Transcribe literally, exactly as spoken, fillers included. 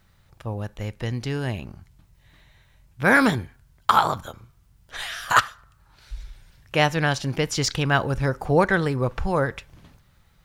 for what they've been doing. Vermin, all of them. Catherine Austin Fitts just came out with her quarterly report